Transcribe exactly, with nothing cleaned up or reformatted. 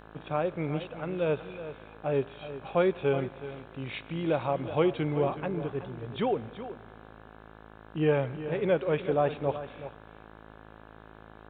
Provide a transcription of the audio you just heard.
Zeiten nicht anders als heute. Die Spiele haben heute nur andere Dimensionen. Ihr erinnert euch vielleicht noch